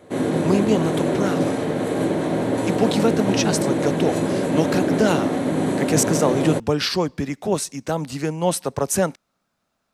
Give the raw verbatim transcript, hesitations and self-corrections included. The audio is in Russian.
Мы имеем на то право. И Бог и в этом участвовать готов. Но когда, как я сказал, идет большой перекос, и там девяносто процентов